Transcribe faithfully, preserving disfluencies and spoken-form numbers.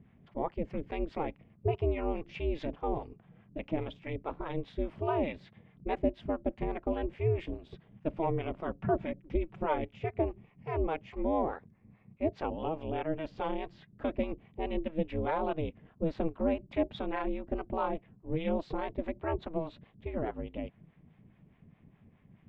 walk you through things like making your own cheese at home, the chemistry behind soufflés, methods for botanical infusions, the formula for perfect deep-fried chicken, and much more. It's a love letter to science, cooking, and individuality, with some great tips on how you can apply real scientific principles to your everyday.